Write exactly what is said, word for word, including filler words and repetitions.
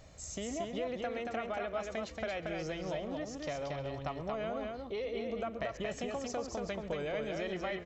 Cília, e ele, e também, ele também trabalha bastante prédios em Londres, que era onde ele estava morando, e em Budapeste. E assim como seus contemporâneos, ele vai